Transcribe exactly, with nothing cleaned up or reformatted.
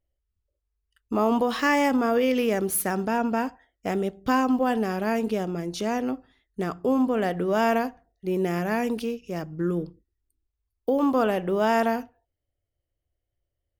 Maumbo haya mawili ya msambamba yamepambwa na rangi ya manjano na umbo la duara lina rangi ya bluu. Umbo la duara